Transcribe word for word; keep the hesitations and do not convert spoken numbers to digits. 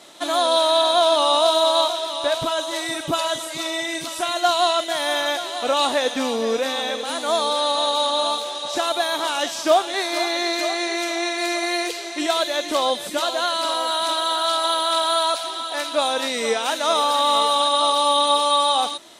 بپذیر پس این سلام راه دور منو، شب هشتمی یادت افتادم انگاری الان